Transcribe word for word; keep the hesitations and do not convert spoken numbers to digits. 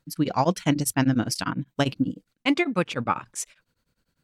we all tend to spend the most on, like meat. Enter ButcherBox.